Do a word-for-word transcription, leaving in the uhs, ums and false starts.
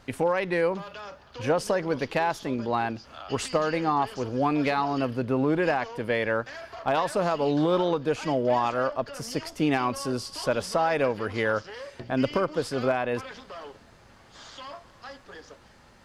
Before I do, just like with the casting blend, we're starting off with one gallon of the diluted activator. I also have a little additional water, up to sixteen ounces, set aside over here. And the purpose of that is